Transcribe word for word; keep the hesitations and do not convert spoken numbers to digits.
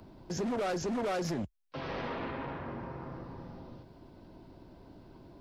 Horizon, horizon, horizon.